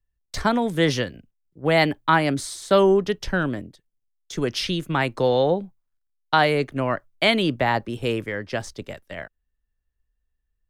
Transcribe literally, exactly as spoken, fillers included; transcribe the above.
tunnel vision when I am so determined to achieve my goal, I ignore any bad behavior just to get there.